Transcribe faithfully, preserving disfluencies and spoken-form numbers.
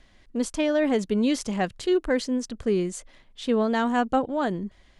Miss Taylor has been used to have two persons to please. She will now have but one.